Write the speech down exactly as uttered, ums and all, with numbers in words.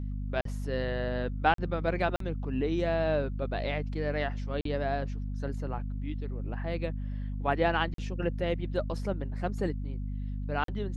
بس آه، بعد ما برجع بقى من الكلية ببقى قاعد كده رايح شوية بقى اشوف مسلسل على الكمبيوتر ولا حاجة. وبعدين انا عندي الشغل بتاعي بيبدأ اصلا من خمسة لاتنين، فانا عندي من